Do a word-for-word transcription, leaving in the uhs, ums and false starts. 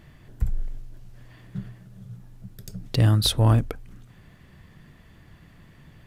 down swipe,